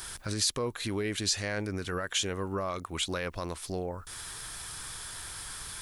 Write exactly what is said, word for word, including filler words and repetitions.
As he spoke, he waved his hand in the direction of a rug which lay upon the floor.